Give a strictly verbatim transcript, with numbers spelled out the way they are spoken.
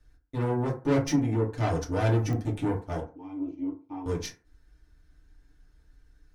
You know, what brought you to York College? Why did you pick York College? Why was York College